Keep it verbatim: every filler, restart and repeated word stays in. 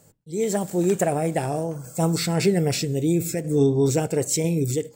Les employés travaillent dehors. Quand vous changez de machinerie, vous faites vos, vos entretiens, vous êtes